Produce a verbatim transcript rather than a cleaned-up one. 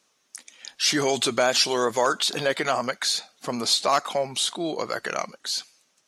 She holds a Bachelor of Arts in Economics from the Stockholm School of Economics.